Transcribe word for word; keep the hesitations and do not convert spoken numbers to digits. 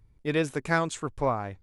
It is the Count's reply.